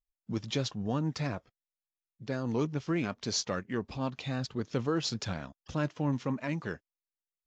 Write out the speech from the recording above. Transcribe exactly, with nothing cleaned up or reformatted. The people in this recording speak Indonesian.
with just one tap. Download the free app to start your podcast with the versatile platform from Anchor.